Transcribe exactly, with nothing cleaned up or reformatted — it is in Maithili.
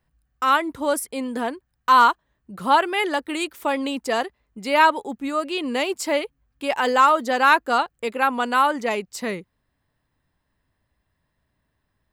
आन ठोस ईंधन आ घरमे लकड़ीक फर्नीचर जे आब उपयोगी नहि छै के अलाव जरा कऽ एकरा मनाओल जाइत छै।